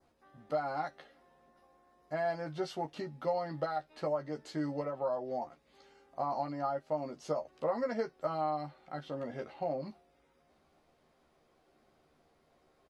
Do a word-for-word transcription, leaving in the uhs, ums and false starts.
back, and it just will keep going back till I get to whatever I want uh, on the iPhone itself. But I'm going to hit, uh, actually I'm going to hit home.